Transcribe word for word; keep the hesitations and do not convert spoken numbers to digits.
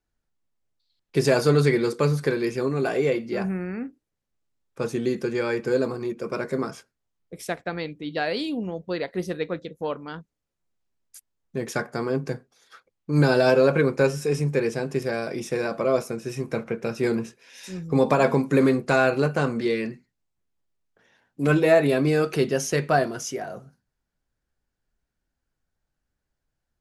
Que sea solo seguir los pasos que le dice a uno la I A y ya. Ujú, Facilito, llevadito de la manito. ¿Para qué más? exactamente. Y ya de ahí uno podría crecer de cualquier forma. Exactamente. No, la verdad la pregunta es, es interesante y se, da- y se da para bastantes interpretaciones. Como para Ujú. complementarla también, no le daría miedo que ella sepa demasiado.